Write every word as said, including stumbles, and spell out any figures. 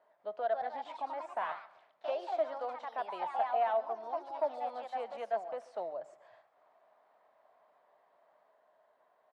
Doutora, para a gente começar, queixa de dor de cabeça é algo muito comum no dia a dia das pessoas.